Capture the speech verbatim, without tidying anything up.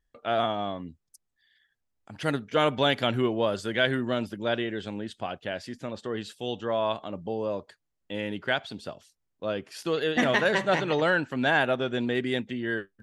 Um, I'm trying to draw a blank on who it was. The guy who runs the Gladiators Unleashed podcast. He's telling a story. He's full draw on a bull elk, and he craps himself. Like, still, you know, there's nothing to learn from that other than maybe empty your